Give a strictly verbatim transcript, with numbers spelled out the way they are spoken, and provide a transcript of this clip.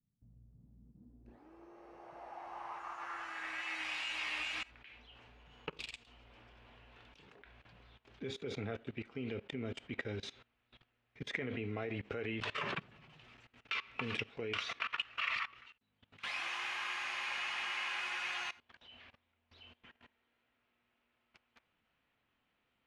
This doesn't have to be cleaned up too much because it's going to be mighty puttied into place.